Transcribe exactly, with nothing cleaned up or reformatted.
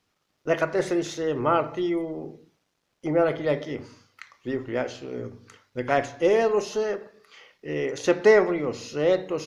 δεκατέσσερις Μαρτίου, ημέρα Κυριακή δύο χιλιάδες δεκαέξι. Έδωσε ε, Σεπτέμβριος έτος